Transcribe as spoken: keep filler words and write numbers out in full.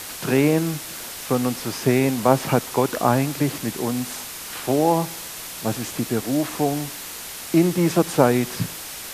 drehen, sondern zu sehen, was hat Gott eigentlich mit uns vor, was ist die Berufung in dieser Zeit,